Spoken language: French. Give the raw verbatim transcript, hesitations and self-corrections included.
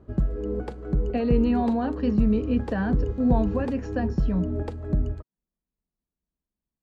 Elle est néanmoins présumée éteinte ou en voie d'extinction.